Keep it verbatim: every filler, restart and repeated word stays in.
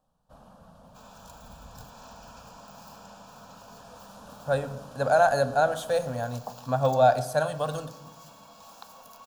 طيب، ده بقى انا ده بقى انا مش فاهم يعني. ما هو الثانوي برضو